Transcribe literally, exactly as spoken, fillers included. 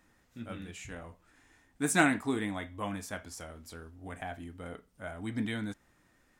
mm-hmm. of this show. That's not including like bonus episodes or what have you, but uh, we've been doing this